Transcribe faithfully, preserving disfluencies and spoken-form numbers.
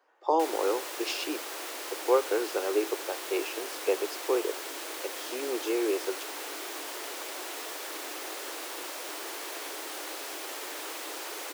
Palm oil is cheap, but workers on illegal plantations get exploited in huge areas of Japan.